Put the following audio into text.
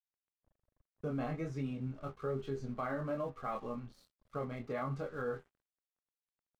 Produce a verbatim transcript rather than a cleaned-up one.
The magazine approaches environmental problems from a down-to-earth,